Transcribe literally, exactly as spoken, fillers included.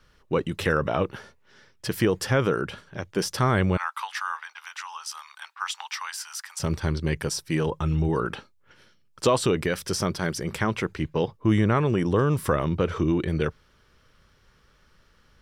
what you care about, to feel tethered at this time when our culture of individualism and personal choices can sometimes make us feel unmoored. It's also a gift to sometimes encounter people who you not only learn from, but who, in their